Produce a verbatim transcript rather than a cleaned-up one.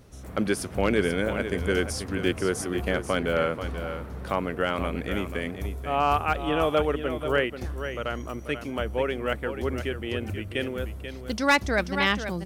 I'm disappointed in it. I think that it's ridiculous that we can't find a common ground on anything. Uh, I, you know, that would have been great, but I'm, I'm thinking my voting record wouldn't get me in to begin with. The director of the National